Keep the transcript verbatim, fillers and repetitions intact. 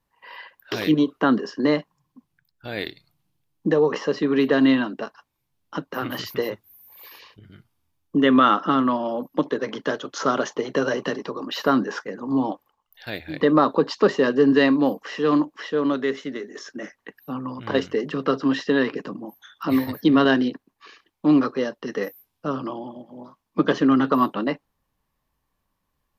聞きに行ったんですね。はい。で、お久しぶりだね、なんてあった話で。で、まあ、あの、持ってたギターちょっと触らせていただいたりとかもしたんですけれども、はいはい、で、まあ、こっちとしては全然もう不詳の、不詳の弟子でですね、あの、大して上達もしてないけども、うん、あの、いまだに音楽やってて、あの、昔の仲間とね、